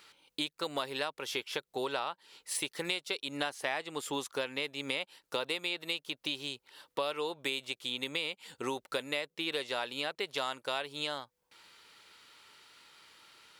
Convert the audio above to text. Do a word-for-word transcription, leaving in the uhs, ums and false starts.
इक महिला प्रशिक्षक कोला सिक्खने च इन्ना सैह्ज मसूस करने दी में कदें मेद नेईं कीती ही, पर ओह् बेयकीनमें रूप कन्नै धीरज आह्लियां ते जानकार हियां।